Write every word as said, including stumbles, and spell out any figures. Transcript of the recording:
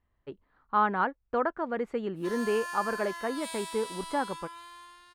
ஆனால் தொடக்க வரிசையில் இருந்தே அவர்களை கையசைத்து உற்சாகப்படுத்தினார்.